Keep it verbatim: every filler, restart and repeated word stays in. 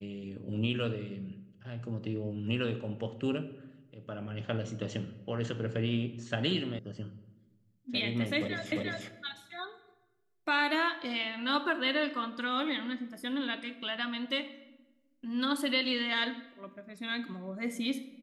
eh, un hilo de, ay, ¿cómo te digo? Un hilo de compostura eh, para manejar la situación. Por eso preferí salirme de la situación. Bien, te Salirme salís por de eso, por esa eso. situación para eh, no perder el control en una situación en la que claramente no sería el ideal, por lo profesional, como vos decís,